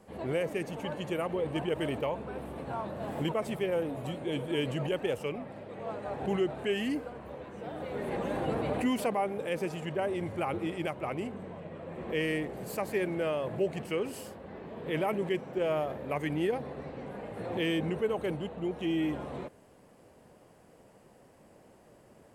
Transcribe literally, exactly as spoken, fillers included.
L'incertitude qui était là depuis un peu de temps, il n'est pas si faire du, du bien à personne. Pour le pays, tout ça, l'incertitude là, il a plané. Et ça, c'est une bonne chose. Et là, nous avons euh, l'avenir. Et nous n'avons aucun doute, nous, qui